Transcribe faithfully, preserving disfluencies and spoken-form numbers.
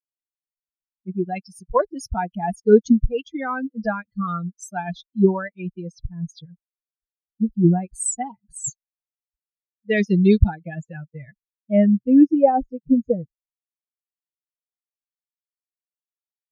If you'd like to support this podcast, go to patreon.com slash youratheistpastor. If you like sex, there's a new podcast out there, Enthusiastic Consent.